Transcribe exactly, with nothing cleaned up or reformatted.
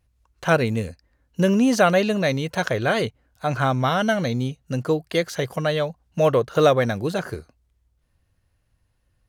थारैनो, नोंनि जानाय-लोंनायनि थाखायलाय आंहा मा नांनायनि नोंखौ केक सायख'नायाव मदद होलाबायनांगौ जाखो!